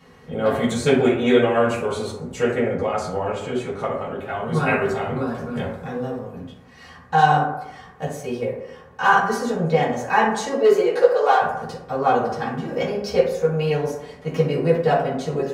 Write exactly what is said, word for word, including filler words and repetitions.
You know, if you just simply eat an orange versus drinking a glass of orange juice, you'll cut one hundred calories right, every time. Right, right. Yeah. I love orange. Uh, let's see here. Uh, this is from Dennis. I'm too busy to cook a lot of the t a lot of the time. Do you have any tips for meals that can be whipped up in two or three